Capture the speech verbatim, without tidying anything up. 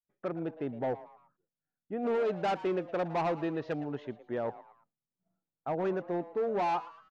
Permitibaw. Yun ho ay dati nagtrabaho din na sa munisipyo. Ako'y natutuwa